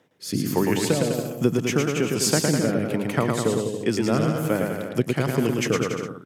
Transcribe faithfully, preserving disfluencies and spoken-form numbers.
See for yourself that the Church of the Second Vatican Council is not in fact the Catholic Church.